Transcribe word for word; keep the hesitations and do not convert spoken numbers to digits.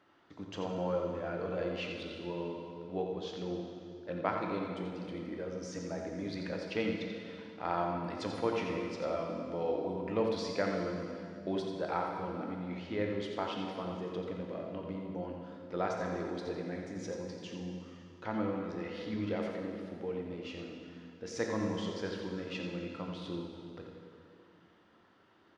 turmoil. They had other issues as well. Work was slow. And back again in twenty twenty, it doesn't seem like the music has changed. Um, it's unfortunate, um, but we would love to see Cameroon host the AFCON. I mean, you hear those passionate fans, they're talking about not being born. The last time they hosted in nineteen seventy-two, Cameroon is a huge African footballing nation, the second most successful nation when it comes to